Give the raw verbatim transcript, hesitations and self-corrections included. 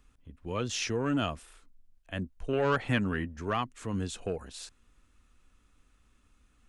It was sure enough, and poor Henry dropped from his horse.